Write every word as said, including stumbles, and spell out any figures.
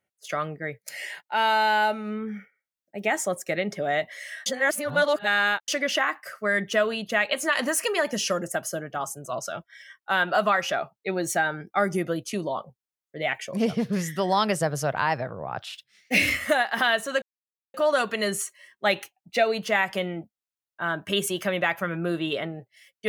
Strong agree. Um, I guess let's get into it. There's a little uh, Sugar Shack where Joey, Jack. It's not. This can be like the shortest episode of Dawson's, also, um, of our show. It was um arguably too long for the actual show. It was the longest episode I've ever watched. uh, so the cold open is like Joey, Jack, and um, Pacey coming back from a movie and